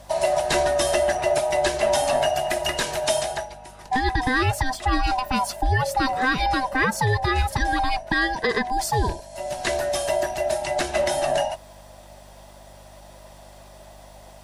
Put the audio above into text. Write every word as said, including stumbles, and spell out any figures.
Ibigay sa Australian Defence Force ng hain ng kaso dahil sa ulit ng aabuso.